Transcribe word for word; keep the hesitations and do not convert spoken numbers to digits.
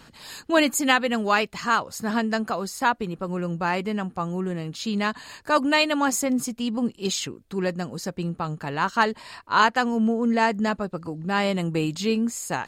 Ngunit sinabi ng White House na handang kausapin ni Pangulong Biden ang Pangulo ng China kaugnay ng mga sensitibong issue tulad ng usaping pangkalakal at ang umuunlad na pagpag-ugnayan ng Beijing sa